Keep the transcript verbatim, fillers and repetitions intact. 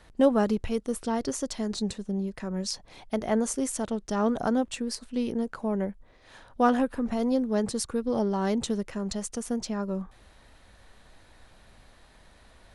Nobody paid the slightest attention to the newcomers, and Annesley settled down unobtrusively in a corner, while her companion went to scribble a line to the Countess de Santiago.